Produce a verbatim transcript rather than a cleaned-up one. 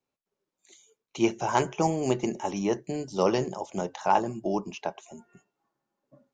Die Verhandlungen mit den Alliierten sollen auf neutralem Boden stattfinden.